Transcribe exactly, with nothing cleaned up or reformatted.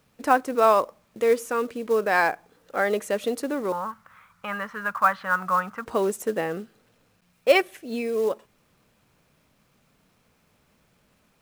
We talked about there's some people that are an exception to the rule, and this is a question I'm going to pose to them. If you